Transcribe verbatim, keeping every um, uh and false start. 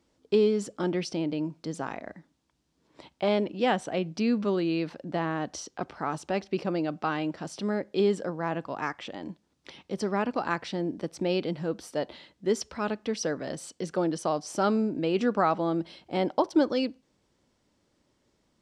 is understanding desire. And yes, I do believe that a prospect becoming a buying customer is a radical action. It's a radical action that's made in hopes that this product or service is going to solve some major problem and ultimately